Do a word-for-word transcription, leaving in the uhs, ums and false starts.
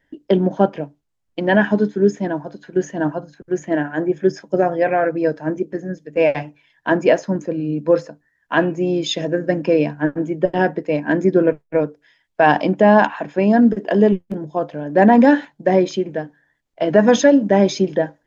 المخاطره، ان انا حاطط فلوس هنا وحاطط فلوس هنا وحاطط فلوس هنا، عندي فلوس في قطع غيار العربيات، عندي البيزنس بتاعي، عندي اسهم في البورصه، عندي شهادات بنكيه، عندي الذهب بتاعي، عندي دولارات. فانت حرفيا بتقلل المخاطره، ده نجح ده هيشيل ده، آه، ده فشل ده هيشيل ده.